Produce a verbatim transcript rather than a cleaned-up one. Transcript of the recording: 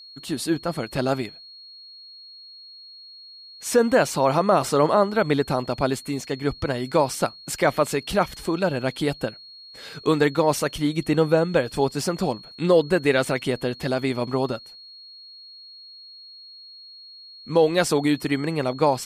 sjukhus utanför Tel Aviv. Sedan dess har Hamas och de andra militanta palestinska grupperna i Gaza skaffat sig kraftfullare raketer. Under Gaza-kriget i november tjugohundratolv nådde deras raketer Tel Aviv-området. Många såg utrymningen av Gaza